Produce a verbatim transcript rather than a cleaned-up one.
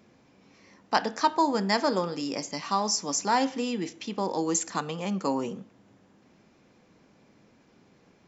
but the couple were never lonely as their house was lively with people always coming and going